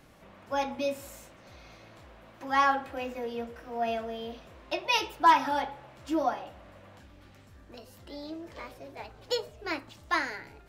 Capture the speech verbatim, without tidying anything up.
when Miss Brown plays a ukulele. It makes my heart joy. Miss Steam classes are this much fun.